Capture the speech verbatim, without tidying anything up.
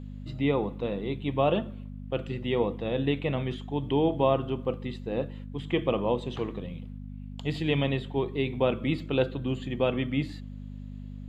दिया होता है, एक ही बार प्रतिशत दिया होता है, लेकिन हम इसको दो बार जो प्रतिशत है उसके प्रभाव से सोल्व करेंगे। इसलिए मैंने इसको एक बार बीस प्लस तो दूसरी बार भी बीस